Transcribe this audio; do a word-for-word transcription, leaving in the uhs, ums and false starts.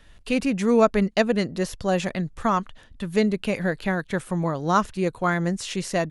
Katie drew up in evident displeasure and prompt to vindicate her character for more lofty acquirements, she said,